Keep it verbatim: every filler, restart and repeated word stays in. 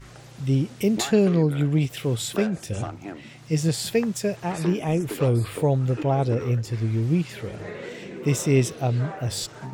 The internal urethral sphincter is a sphincter at the outflow from the bladder into the urethra. This is um, a